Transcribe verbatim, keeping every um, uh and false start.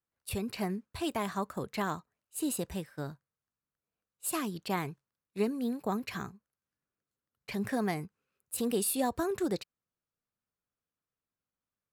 全程佩戴好口罩，谢谢配合。下一站，人民广场。乘客们，请给需要帮助的